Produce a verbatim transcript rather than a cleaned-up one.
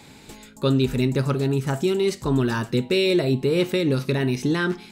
con diferentes organizaciones como la A T P, la I T F, los Grand Slam,